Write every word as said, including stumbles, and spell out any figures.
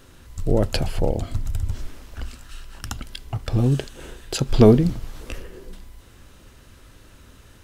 waterfall. Upload. It's uploading.